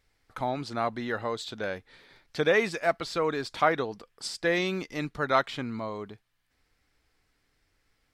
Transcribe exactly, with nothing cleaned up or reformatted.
Combs, and I'll be your host today. Today's episode is titled Staying in Production Mode.